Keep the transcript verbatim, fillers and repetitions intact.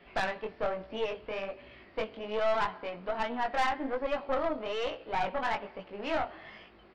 Saben que esto en sí se, se escribió hace dos años atrás, entonces hay juegos de la época en la que se escribió.